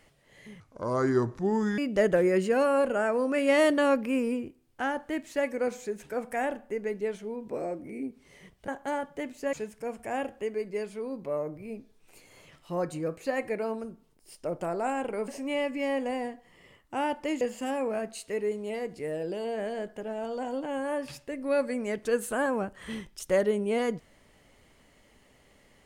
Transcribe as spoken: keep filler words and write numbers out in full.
A ja pójdę do jeziora, umyję nogi, a ty przegrasz wszystko w karty, będziesz ubogi. Ta, a ty przegrasz wszystko w karty, będziesz ubogi. Chodzi o przegrom, sto talarów, niewiele, a ty czesała cztery niedziele. Tralala, ty głowy nie czesała cztery niedziele.